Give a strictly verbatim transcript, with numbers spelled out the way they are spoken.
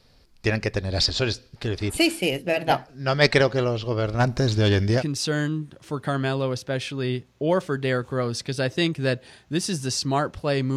tienen que tener asesores. Quiero decir, sí, sí, es verdad. No, no me creo que los gobernantes de hoy en día... Concerned for Carmelo especially, or for Derrick Rose, because I think that this is the smart play move.